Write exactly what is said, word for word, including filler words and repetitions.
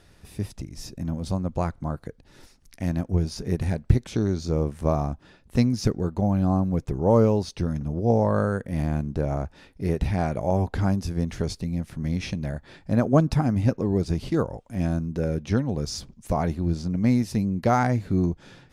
fifties, and it was on the black market. And it was it had pictures of uh, things that were going on with the royals during the war, and uh, it had all kinds of interesting information there. And at one time, Hitler was a hero, and uh, journalists thought he was an amazing guy who